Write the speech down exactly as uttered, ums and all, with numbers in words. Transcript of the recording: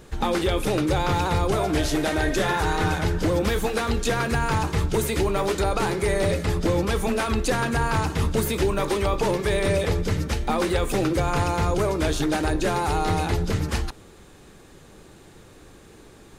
Haujafunga we umeshinda na njaa, we umefunga mchana usiku na vuta bange, we umefunga mchana usiku na kunywa pombe. Haujafunga we unashinda na njaa.